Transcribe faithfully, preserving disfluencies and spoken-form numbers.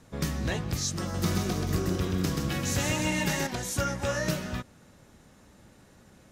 Makes me feel good. Singing in the subway.